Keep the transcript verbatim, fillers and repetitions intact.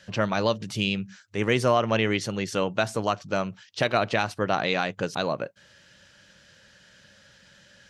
term. I love the team. They raised a lot of money recently, so best of luck to them. Check out Jasper dot A I because I love it.